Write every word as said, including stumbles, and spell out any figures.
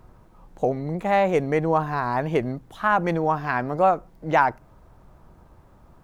ผมแค่เห็นเมนูอาหารเห็นภาพเมนูอาหารมันก็อยาก